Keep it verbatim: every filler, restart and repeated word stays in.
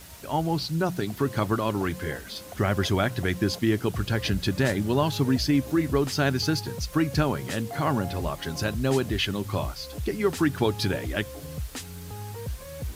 Almost nothing for covered auto repairs. Drivers who activate this vehicle protection today will also receive free roadside assistance, free towing, and car rental options at no additional cost. Get your free quote today at